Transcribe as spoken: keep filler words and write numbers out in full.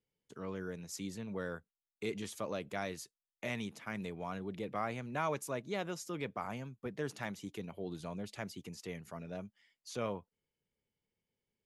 earlier in the season where it just felt like guys anytime they wanted would get by him. Now it's like, yeah, they'll still get by him, but there's times he can hold his own. There's times he can stay in front of them. So